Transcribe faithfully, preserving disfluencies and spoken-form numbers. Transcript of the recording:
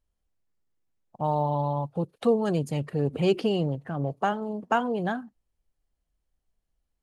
어, 보통은 이제 그 베이킹이니까 뭐 빵, 빵이나